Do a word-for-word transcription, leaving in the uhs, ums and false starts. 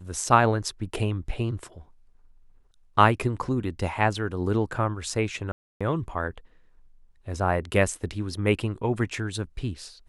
The silence became painful. I concluded to hazard a little conversation on my own part, as I had guessed that he was making overtures of peace.